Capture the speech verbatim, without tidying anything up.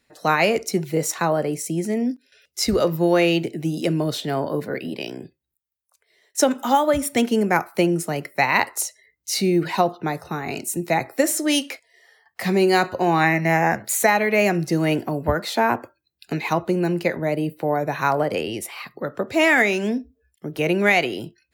apply it to this holiday season to avoid the emotional overeating. So I'm always thinking about things like that to help my clients. In fact, this week, coming up on uh, Saturday, I'm doing a workshop. I'm helping them get ready for the holidays. We're preparing, we're getting ready,